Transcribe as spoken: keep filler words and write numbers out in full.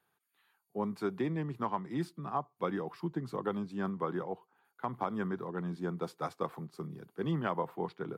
Und äh, den nehme ich noch am ehesten ab, weil die auch Shootings organisieren, weil die auch Kampagnen mitorganisieren, dass das da funktioniert. Wenn ich mir aber vorstelle,